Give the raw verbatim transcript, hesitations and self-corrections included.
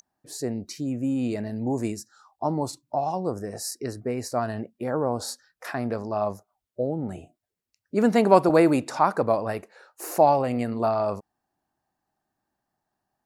In T V and in movies, almost all of this is based on an eros kind of love only. Even think about the way we talk about like falling in love.